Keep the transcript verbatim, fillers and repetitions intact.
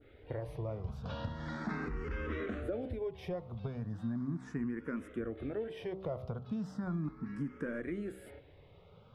прославился. Зовут его Чак Берри, знаменитейший американский рок-н-ролльщик, автор песен, гитарист.